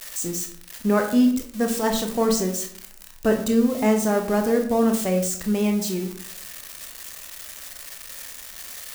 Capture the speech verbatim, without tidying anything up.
nor eat the flesh of horses, but do as our brother Boniface commands you.